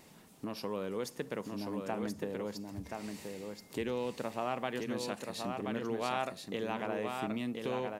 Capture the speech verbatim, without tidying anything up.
no solo del oeste, pero fundamentalmente del oeste. Fundamentalmente del oeste. Quiero trasladar varios Quiero mensajes. Trasladar en primer lugar, el agradecimiento